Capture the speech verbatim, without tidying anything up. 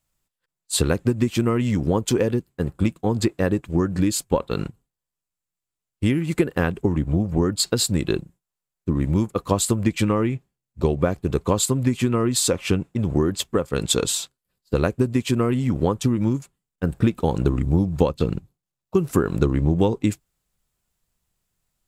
Select the dictionary you want to edit and click on the Edit Word List button. Here you can add or remove words as needed. To remove a custom dictionary, go back to the Custom Dictionaries section in Words Preferences. Select the dictionary you want to remove and click on the Remove button. Confirm the removal if